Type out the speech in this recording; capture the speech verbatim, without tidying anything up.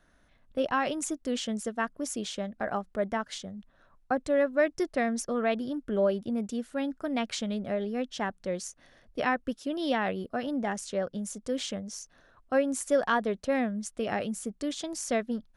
They are institutions of acquisition or of production, or to revert to terms already employed in a different connection in earlier chapters, they are pecuniary or industrial institutions, or in still other terms, they are institutions serving